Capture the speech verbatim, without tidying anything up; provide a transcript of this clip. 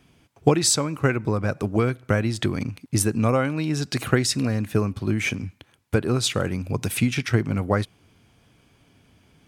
What is so incredible about the work Brad is doing is that not only is it decreasing landfill and pollution, but illustrating what the future treatment of waste